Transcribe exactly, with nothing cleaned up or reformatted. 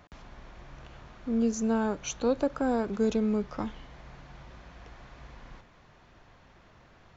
не знаю что такая горемыка